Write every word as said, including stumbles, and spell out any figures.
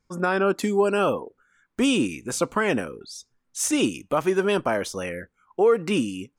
nine oh two one oh, B. The Sopranos, C. Buffy the Vampire Slayer, or D.